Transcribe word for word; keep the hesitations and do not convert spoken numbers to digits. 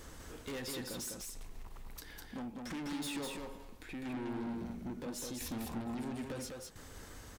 et à se casser. Donc plus bien sûr, plus le, le passif, enfin, au niveau du passif